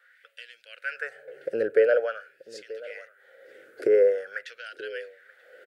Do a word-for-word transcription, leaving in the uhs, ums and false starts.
lo importante, en el penal, bueno, en el penal, bueno, que me choca de atrás,